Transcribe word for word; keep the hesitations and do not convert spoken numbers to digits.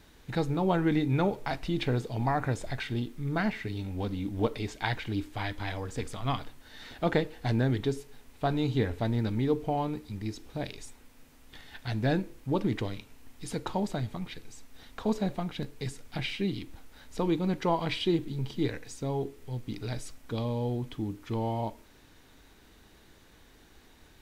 because no one really, no teachers or markers actually measuring what you what is actually five pi over six or not. Okay, and then we just finding here, finding the middle point in this place, and then what we drawing is a cosine functions. Cosine function is a shape, so we're going to draw a shape in here. So will be let's go to draw